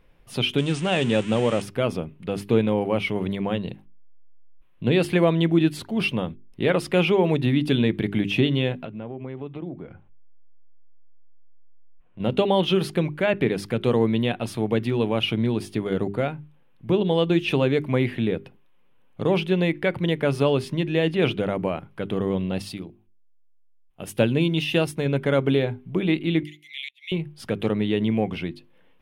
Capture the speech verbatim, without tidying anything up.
что не знаю ни одного рассказа, достойного вашего внимания. Но если вам не будет скучно, я расскажу вам удивительные приключения одного моего друга. На том алжирском капере, с которого меня освободила ваша милостивая рука, был молодой человек моих лет, рожденный, как мне казалось, не для одежды раба, которую он носил. Остальные несчастные на корабле были или грубыми людьми, с которыми я не мог жить,